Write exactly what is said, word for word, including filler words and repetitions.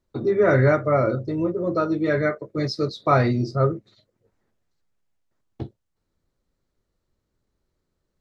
De viajar para, eu tenho muita vontade de viajar para conhecer outros países, sabe?